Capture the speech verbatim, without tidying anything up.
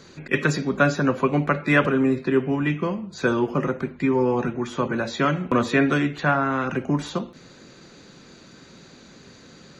Esta circunstancia no fue compartida por el Ministerio Público, se dedujo el respectivo recurso de apelación. Conociendo dicho recurso,